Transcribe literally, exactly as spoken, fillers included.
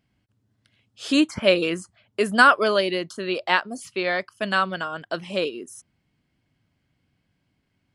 Heat haze is not related to the atmospheric phenomenon of haze.